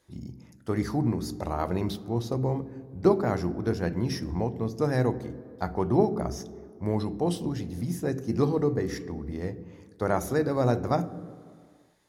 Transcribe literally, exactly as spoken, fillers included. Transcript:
Tí, ktorí chudnú správnym spôsobom, dokážu udržať nižšiu hmotnosť dlhé roky. Ako dôkaz môžu poslúžiť výsledky dlhodobej štúdie, ktorá sledovala dva